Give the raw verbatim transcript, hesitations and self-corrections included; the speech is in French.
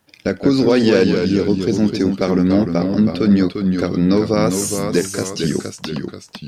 La cause royale y est représentée au Parlement par Antonio Cánovas del Castillo.